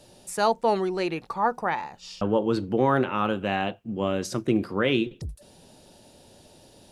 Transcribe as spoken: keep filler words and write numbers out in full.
cell phone-related car crash. What was born out of that was something great.